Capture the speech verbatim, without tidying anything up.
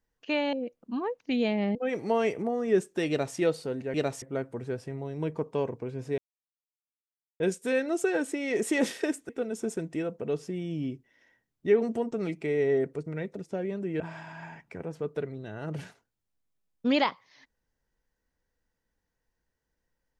Que muy bien. Muy, muy, muy, este, gracioso el Jack Black, por decir así, muy, muy cotorro, por decir así. Este, no sé, sí, sí es este en ese sentido, pero sí llega un punto en el que, pues, mi hermanito lo estaba viendo y yo, ah, ¿qué horas va a terminar? Mira,